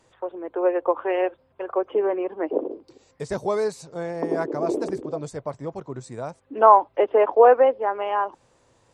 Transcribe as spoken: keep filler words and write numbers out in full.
Pues me tuve que coger el coche y venirme. ¿Ese jueves eh, acabaste disputando ese partido por curiosidad? No, ese jueves llamé al